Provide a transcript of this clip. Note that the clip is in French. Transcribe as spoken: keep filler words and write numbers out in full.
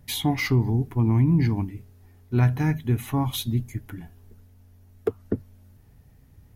cent chevaux pendant une journée, l'attaque de forces décuple.